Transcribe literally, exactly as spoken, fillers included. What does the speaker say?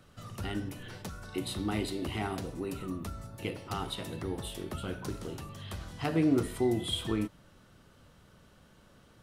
And it's amazing how that we can get parts out the door so, so quickly. Having the full suite